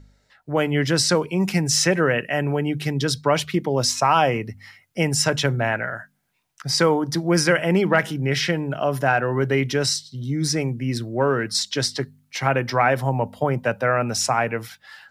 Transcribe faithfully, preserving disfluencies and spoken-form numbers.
when you're just so inconsiderate and when you can just brush people aside in such a manner. So was there any recognition of that, or were they just using these words just to try to drive home a point that they're on the side of